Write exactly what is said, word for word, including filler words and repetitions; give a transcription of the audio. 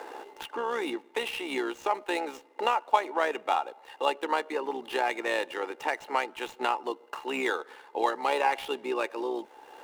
screwy or fishy or something's not quite right about it. Like there might be a little jagged edge, or the text might just not look clear, or it might actually be like a little